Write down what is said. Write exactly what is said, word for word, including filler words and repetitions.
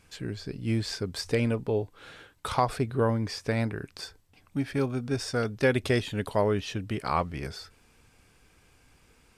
that use sustainable coffee growing standards. We feel that this uh, dedication to quality should be obvious.